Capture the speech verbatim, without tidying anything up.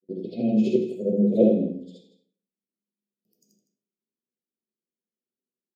with the township form of government.